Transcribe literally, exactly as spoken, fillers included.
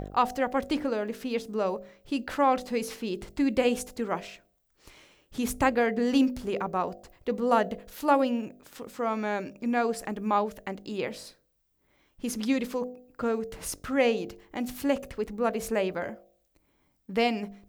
After a particularly fierce blow, he crawled to his feet, too dazed to rush. He staggered limply about, the blood flowing f- from um, nose and mouth and ears. His beautiful coat sprayed and flecked with bloody slaver. Then